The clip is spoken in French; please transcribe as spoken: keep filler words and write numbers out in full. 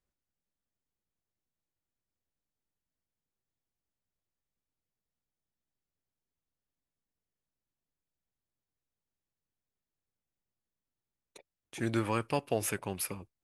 Tu ne devrais pas penser comme ça.